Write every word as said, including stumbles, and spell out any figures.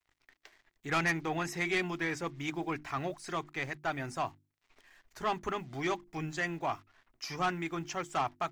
이런 행동은 세계 무대에서 미국을 당혹스럽게 했다면서 트럼프는 무역 분쟁과 주한미군 철수 압박